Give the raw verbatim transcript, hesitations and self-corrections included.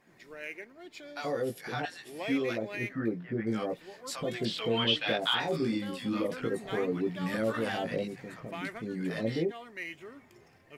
Dragon Riches. How, how does it feel like, like you were giving up something so much that I believe you love to the core would never have anything come between you and it?